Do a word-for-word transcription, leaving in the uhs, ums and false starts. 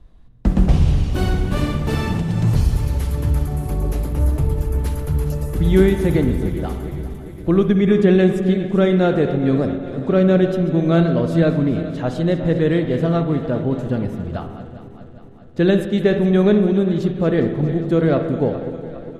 비오의 세계뉴스입니다. 볼로드미르 젤렌스키 우크라이나 대통령은 우크라이나를 침공한 러시아군이 자신의 패배를 예상하고 있다고 주장했습니다. 젤렌스키 대통령은 오는 이십팔 일 건국절을 앞두고